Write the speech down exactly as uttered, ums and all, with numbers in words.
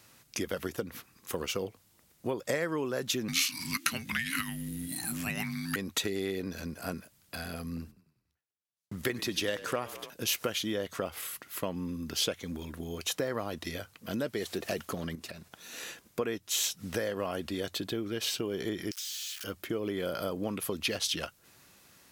give everything for us all. Well, Aero Legends, the company who maintain and, and um, vintage aircraft, especially aircraft from the Second World War. It's their idea, and they're based at Headcorn in Kent. But it's their idea to do this, so it, it's a purely a, a wonderful gesture.